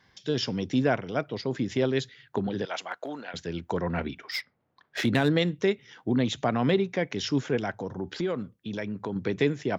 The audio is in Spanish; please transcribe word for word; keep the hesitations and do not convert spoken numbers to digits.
sometida a relatos oficiales como el de las vacunas del coronavirus. Finalmente, una Hispanoamérica que sufre la corrupción y la incompetencia